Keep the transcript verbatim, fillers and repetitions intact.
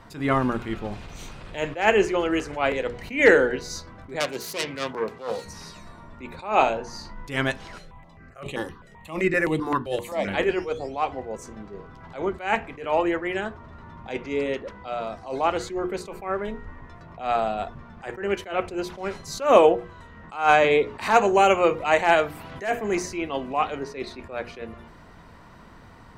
to the armor, people. And that is the only reason why it appears you have the same number of bolts. Because... Damn it. Okay. Tony did it with more bolts. That's right. I did it with a lot more bolts than you did. I went back and did all the arena. I did uh, a lot of sewer crystal farming. Uh, I pretty much got up to this point. So, I have a lot of... A, I have definitely seen a lot of this H D collection.